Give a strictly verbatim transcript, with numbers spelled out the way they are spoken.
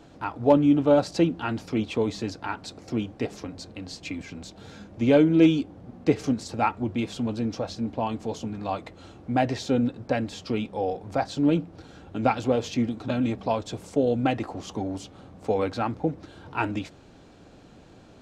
at one university and three choices at three different institutions. The only difference to that would be if someone's interested in applying for something like medicine, dentistry or veterinary, and that is where a student can only apply to four medical schools, for example, and the